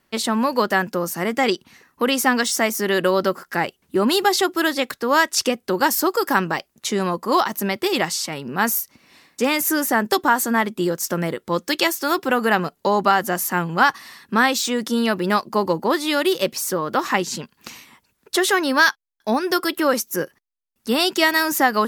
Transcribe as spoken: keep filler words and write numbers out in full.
ーションもご担当されたり、堀井さんが主催する朗読会、読み場所プロジェクトはチケットが即完売、注目を集めていらっしゃいます。ジェーン・スーさんとパーソナリティを務めるポッドキャストのプログラムオーバーザサンは毎週金曜日の午後ごじよりエピソード配信。著書には音読教室、現役アナウンサーが